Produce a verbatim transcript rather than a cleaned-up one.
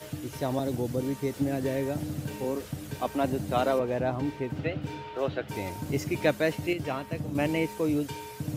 इससे हमारा गोबर भी खेत में आ जाएगा और अपना जो चारा वगैरह हम खेत पे रो सकते हैं। इसकी कैपेसिटी जहाँ तक मैंने इसको यूज़